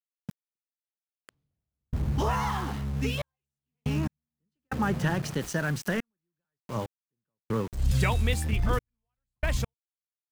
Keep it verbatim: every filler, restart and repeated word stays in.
My text, it said I'm staying with you guys. Well, through. Don't miss the Earth special.